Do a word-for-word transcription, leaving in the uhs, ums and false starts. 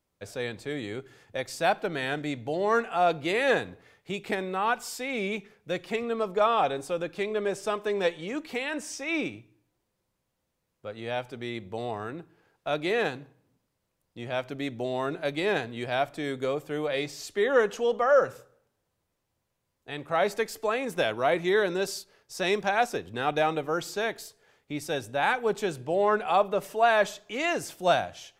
I say unto you, except a man be born again, he cannot see the kingdom of God. And so the kingdom is something that you can see, but you have to be born again. You have to be born again. You have to go through a spiritual birth. And Christ explains that right here in this same passage. Now down to verse six. He says, that which is born of the flesh is flesh,